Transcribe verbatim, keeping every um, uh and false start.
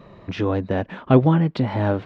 enjoyed that. I wanted to have